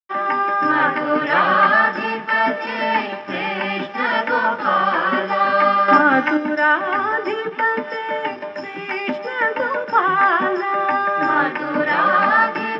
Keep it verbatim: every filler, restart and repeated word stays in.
मथुराधिपति Krishna Gopala मथुराधिपति Krishna Gopala मथुराधिपति